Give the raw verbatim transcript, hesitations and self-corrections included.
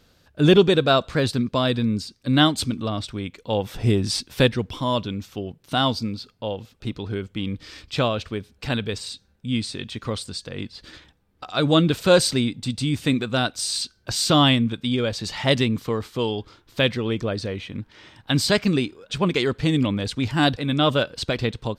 A little bit about President Biden's announcement last week of his federal pardon for thousands of people who have been charged with cannabis usage across the states. I wonder, firstly, do, do you think that that's a sign that the U S is heading for a full federal legalization? And secondly, I just want to get your opinion on this. We had in another Spectator podcast